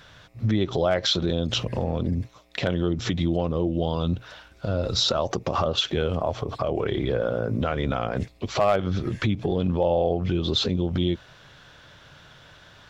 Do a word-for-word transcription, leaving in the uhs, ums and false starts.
vehicle accident on County Road fifty-one oh one. Uh, south of Pawhuska off of Highway uh, ninety-nine. Five people involved. It was a single vehicle.